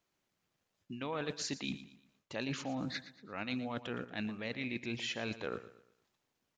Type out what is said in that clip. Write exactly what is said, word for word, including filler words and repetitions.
No electricity, telephones, running water and very little shelter.